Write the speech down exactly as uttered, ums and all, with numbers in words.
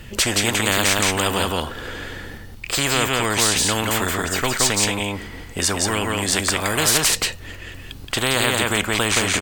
to the international level. Kiva, of course, known for her throat singing, is a world music artist. Today I have the great pleasure